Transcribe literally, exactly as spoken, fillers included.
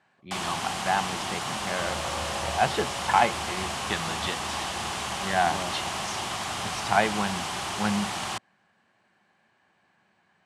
You know, my family's taken care of. That's just tight, dude. Getting legit. Yeah. Oh, it's tight when when